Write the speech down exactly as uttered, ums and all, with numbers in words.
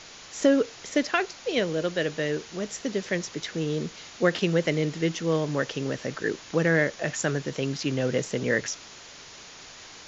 So, so talk to me a little bit about what's the difference between working with an individual and working with a group. What are uh, some of the things you notice in your